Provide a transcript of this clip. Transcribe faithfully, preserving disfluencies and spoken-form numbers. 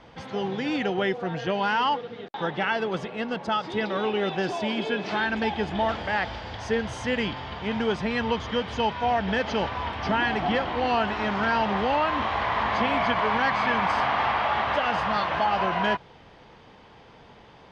The lead away from Joao for a guy that was in the top ten earlier this season, trying to make his mark back. Sin City into his hand, looks good so far. Mitchell trying to get one in round one. Change of directions does not bother Mitchell.